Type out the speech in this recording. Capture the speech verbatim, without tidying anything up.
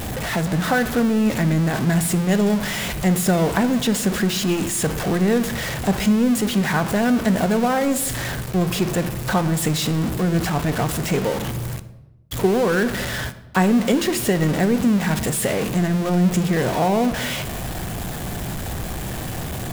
has been hard for me. I'm in that messy middle. And so I would just appreciate supportive opinions if you have them. And otherwise, we'll keep the conversation or the topic off the table. Or I'm interested in everything you have to say, and I'm willing to hear it all.